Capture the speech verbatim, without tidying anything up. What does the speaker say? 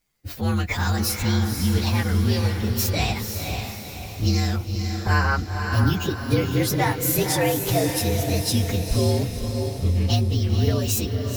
Former college team, you would have a really good staff, you know, um, and you could, there, there's about six or eight coaches that you could pull and be really successful.